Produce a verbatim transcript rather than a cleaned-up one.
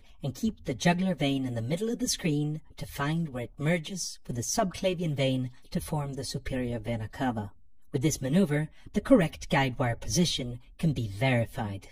and keep the jugular vein in the middle of the screen to find where it merges with the subclavian vein to form the superior vena cava. With this maneuver, the correct guide wire position can be verified.